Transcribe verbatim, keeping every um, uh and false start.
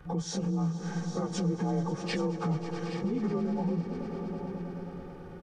Kosrna, pracovitá jako včelka. Nikdo nemohl